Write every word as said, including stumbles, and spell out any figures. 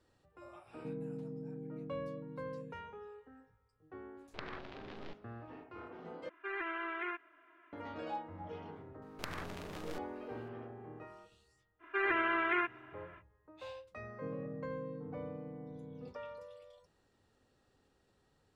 Uh, now that will happen, get back to